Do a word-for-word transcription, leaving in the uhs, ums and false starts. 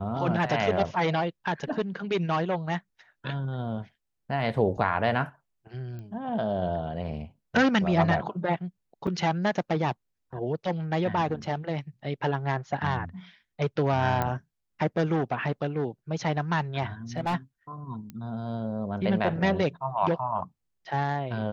อ๋อคนอาจใช่จะขึ้นแบบรถไฟน้อยอาจจะขึ้นเครื่องบินน้อยลงนะเออใช่ถูกกว่าด้วยเนอะอืมเออนี่เอ้ยมันมีอันนั้แล้วก็แบบนคุณแบงค์คุณแชมป์น่าจะประหยัดโอ้โหตรงนโยบายคุณแชอ่ามป์เลยไอ้พลังงานสะอาดอืมไอ้ตัวอ่าไฮเปอร์ลูปอะไฮเปอร์ลูปไม่ใช้น้ำมันไงอ่าใช่ไหมอ๋อเออมันเป็นที่มันเป็นแบบเหมือนแม่เหล็กท่อยกท่อใช่เออ